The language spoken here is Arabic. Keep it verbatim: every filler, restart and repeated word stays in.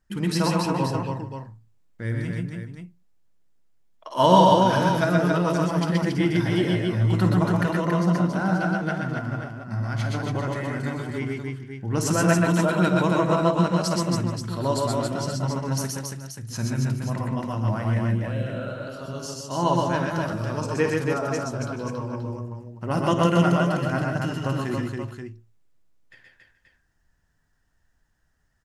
ونفسي اروح بره. فاهمني؟ اه اه لا فعلا فعلا لازم اعيش ناحيه البيت حقيقه يعني كتر ما كان كده اصلا لا لا لا لا انا ما عادش عايز اخد بره تاني لازم في البيت وبلس بقى انك كنت اكلك بره بره بره اصلا خلاص بقى مثلا مره نفسك سننت مره مره معين يعني خلاص اه فاهم خلاص قدرت بقى اكل بره الواحد بقى اضطر يتعلم اكل الطبخ دي